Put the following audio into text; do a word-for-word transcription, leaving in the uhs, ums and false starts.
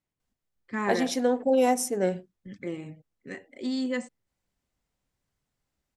A Cara, gente não conhece, né? é. E